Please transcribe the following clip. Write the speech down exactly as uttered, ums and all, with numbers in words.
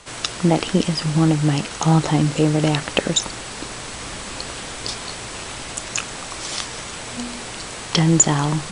that he is one of my all-time favorite actors. Denzel